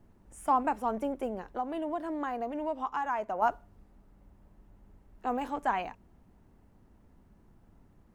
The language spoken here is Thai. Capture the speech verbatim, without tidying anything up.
ซ้อมแบบซ้อมจริงๆอะเราไม่รู้ว่าทำไมนะไม่รู้ว่าเพราะอะไรแต่ว่าเราไม่เข้าใจอะ